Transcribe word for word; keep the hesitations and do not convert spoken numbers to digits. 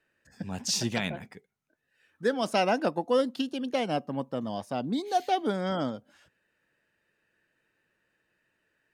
間違いなく。でもさ、なんかここ聞いてみたいなと思ったのはさ、みんな多分